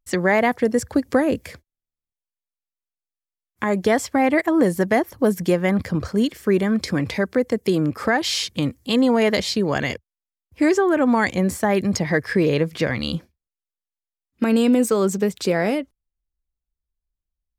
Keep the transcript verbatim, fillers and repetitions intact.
right after this quick break. Our guest writer, Elizabeth, was given complete freedom to interpret the theme crush in any way that she wanted. Here's a little more insight into her creative journey. My name is Elizabeth Jarrett.